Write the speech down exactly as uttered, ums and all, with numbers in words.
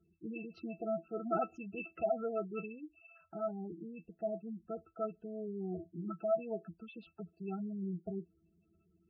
лични трансформации, бих казала дори. А, и така един път, който макар и лакатушеш постоянно напред